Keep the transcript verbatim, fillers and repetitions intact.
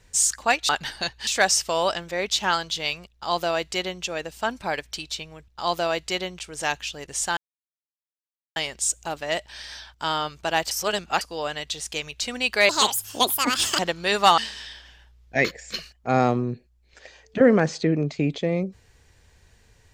It's quite stressful and very challenging, although I did enjoy the fun part of teaching, although I did enjoy was actually the science of it. Um, but I just learned in school and it just gave me too many grades. I had to move on. Yikes. Um, during my student teaching,